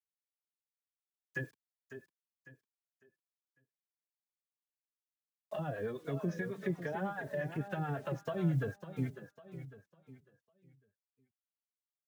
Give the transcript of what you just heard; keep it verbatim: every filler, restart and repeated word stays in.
Ah, eu, eu consigo ficar, é que tá, tá só ida, só ida, só ida, só ida, só ida.